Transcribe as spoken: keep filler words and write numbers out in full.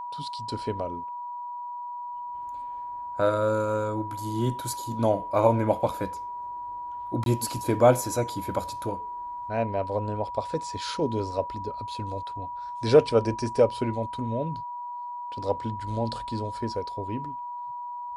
Tout ce qui te fait mal. Euh, oublier tout ce qui... Non, avoir une mémoire parfaite. Oublier tout ce qui te fait mal, c'est ça qui fait partie de toi. Ouais, mais avoir une mémoire parfaite, c'est chaud de se rappeler de absolument tout, hein. Déjà, tu vas détester absolument tout le monde. Tu vas te rappeler du moindre truc qu'ils ont fait, ça va être horrible.